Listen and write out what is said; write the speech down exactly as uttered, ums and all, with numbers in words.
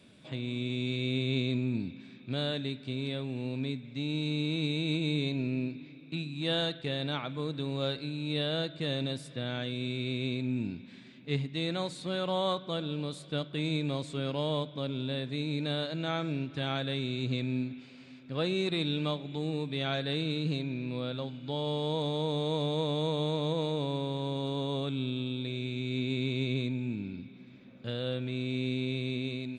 حميم مالك يوم الدين إياك نعبد وإياك نستعين اهدنا الصراط المستقيم صراط الذين أنعمت عليهم غير المغضوب عليهم ولا الضالين آمين.